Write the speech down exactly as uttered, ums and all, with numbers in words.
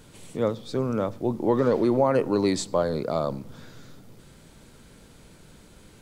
You know, soon enough. We'll, we're gonna. We want it released by um,